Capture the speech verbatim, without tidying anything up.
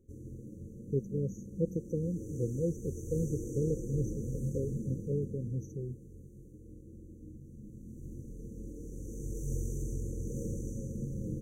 It was at the time the most expensive ballot message number in American history.